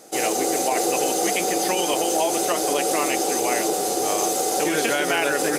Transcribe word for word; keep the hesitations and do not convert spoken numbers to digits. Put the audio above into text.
you know, we can watch the whole, we can control the whole, all the truck's electronics through wireless. Uh, so it's just a matter of